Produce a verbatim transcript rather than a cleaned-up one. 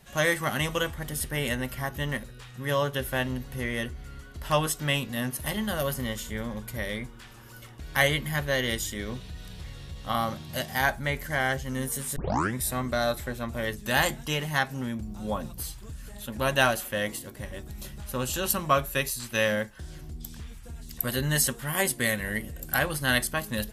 Players were unable to participate in the Captain Real Defend period post-maintenance. I didn't know that was an issue. Okay. I didn't have that issue. Um, the app may crash and it's during some battles for some players. That did happen to me once. So I'm glad that was fixed. Okay. So it's still some bug fixes there. But then this surprise banner, I was not expecting this.